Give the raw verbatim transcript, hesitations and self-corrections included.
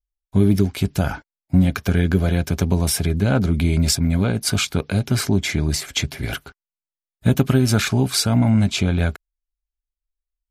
Увидел кита. Некоторые говорят, это была среда, другие не сомневаются, что это случилось в четверг. Это произошло в самом начале октября.